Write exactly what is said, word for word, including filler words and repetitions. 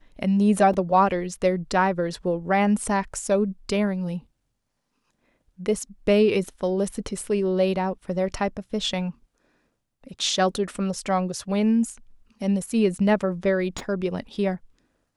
and these are the waters their divers will ransack so daringly. This bay is felicitously laid out for their type of fishing. It's sheltered from the strongest winds, and the sea is never very turbulent here.